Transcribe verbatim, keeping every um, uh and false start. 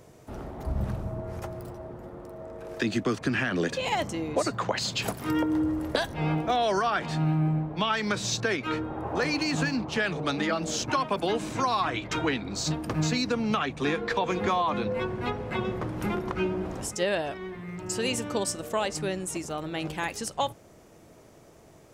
Think you both can handle it? Yeah, dude. What a question. Uh. All right. My mistake. Ladies and gentlemen, the unstoppable Fry twins. See them nightly at Covent Garden. Let's do it. So these, of course, are the Fry twins. These are the main characters of